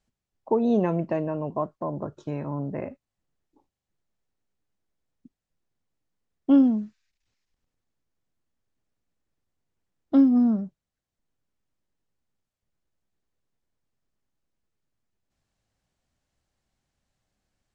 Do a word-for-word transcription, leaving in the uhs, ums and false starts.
こいいなみたいなのがあったんだ、軽音で。うん。うんうん。